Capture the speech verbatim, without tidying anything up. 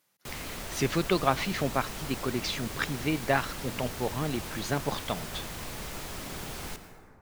Ces photographies font partie des collections privées d'art contemporain les plus importantes.